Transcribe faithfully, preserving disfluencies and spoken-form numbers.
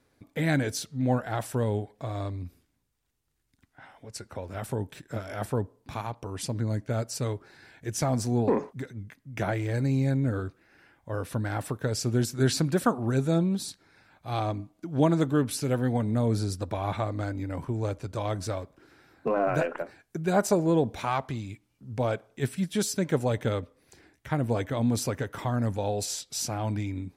and it's more Afro, um, what's it called? Afro, uh, Afro pop or something like that. So it sounds a little hmm. G- Guyanian or, or from Africa. So there's, there's some different rhythms. Um, one of the groups that everyone knows is the Baha Men, you know, Who Let the Dogs Out. Uh, that, okay. That's a little poppy, but if you just think of like a kind of like almost like a Carnivals sounding